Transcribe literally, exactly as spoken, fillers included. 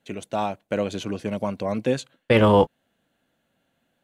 Si lo está, espero que se solucione cuanto antes. Pero